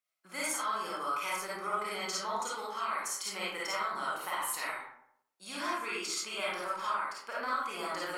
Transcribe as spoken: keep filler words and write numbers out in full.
This audiobook has been broken into multiple parts to make the download faster. You have reached the end of a part, but not the end of the